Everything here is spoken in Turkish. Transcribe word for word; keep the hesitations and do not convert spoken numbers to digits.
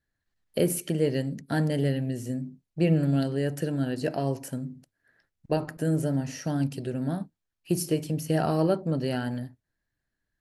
Eskilerin, annelerimizin bir numaralı yatırım aracı altın. Baktığın zaman şu anki duruma hiç de kimseye ağlatmadı yani.